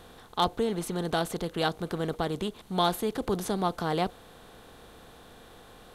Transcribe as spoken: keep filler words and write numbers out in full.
අප්‍රේල් විසි වෙනිදා සිට ක්‍රියාත්මක වන පරිදි මාසයක පොදු සමා කාලයක්